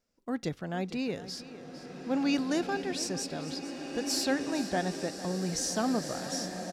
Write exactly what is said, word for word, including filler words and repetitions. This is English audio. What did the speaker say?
or different ideas. When we live under systems that certainly benefit only some of us,